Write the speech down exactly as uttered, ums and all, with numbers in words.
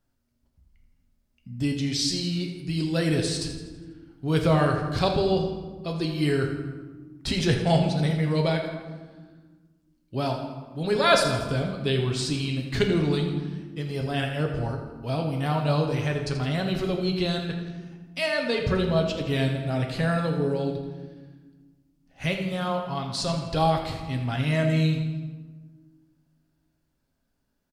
Did you see the latest with our couple of the year, T J Holmes and Amy Robach? Well, when we last left them, they were seen canoodling in the Atlanta airport. Well, we now know they headed to Miami for the weekend, and they pretty much, again, not a care in the world, hanging out on some dock in Miami.